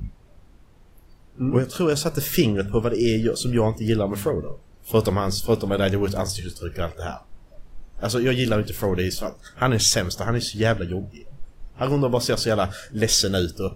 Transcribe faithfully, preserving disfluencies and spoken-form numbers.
Mm. Och jag tror jag satte fingret på vad det är som jag inte gillar med Frodo. Förutom hans, förutom med Elijah Woods ansiktsuttryck och allt det här. Alltså jag gillar inte Frodo i svart. Han är sämst, han är så jävla jobbig. Han går och bara ser så jävla ledsen ut och